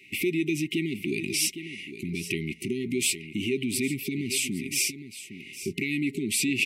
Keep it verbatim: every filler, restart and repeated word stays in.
feridas e queimaduras, combater micróbios e reduzir inflamações. O Prime consiste